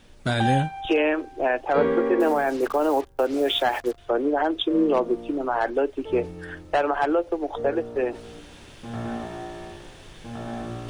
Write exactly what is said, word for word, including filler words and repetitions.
بله که توسط نمایندگان استانی و شهرستانی و همچنین رابطین محلاتی که در محلات مختلف